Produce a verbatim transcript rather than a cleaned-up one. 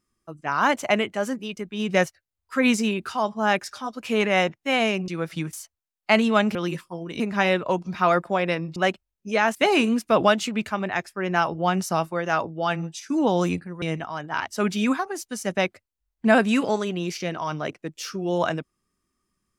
of that. And it doesn't need to be this crazy, complex, complicated thing. Do a few, anyone can really hone in kind of open PowerPoint and like, yes, things, but once you become an expert in that one software, that one tool, you can rein on that. So do you have a specific, now have you only niched in on like the tool and the